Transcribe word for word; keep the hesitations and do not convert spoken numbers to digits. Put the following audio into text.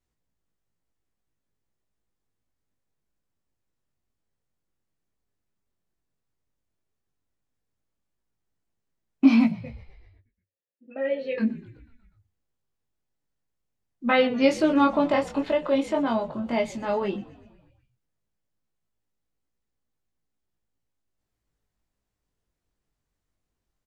Imagino. Mas isso não acontece com frequência, não. Acontece na Oi.